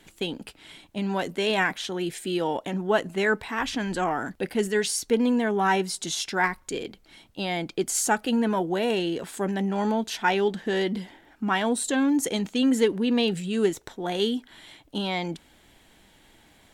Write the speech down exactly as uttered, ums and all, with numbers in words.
think and what they actually feel and what their passions are, because they're spending their lives distracted and it's sucking them away from the normal childhood milestones and things that we may view as play and